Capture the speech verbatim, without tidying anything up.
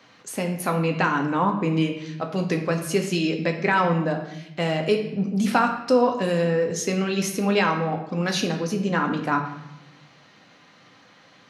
Senza un'età, no, quindi appunto in qualsiasi background, ehm, e, mhmm, di fatto, ehm, se non li stimoliamo con una cina così dinamica